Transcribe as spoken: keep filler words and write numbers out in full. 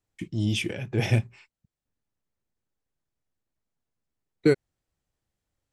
医学，对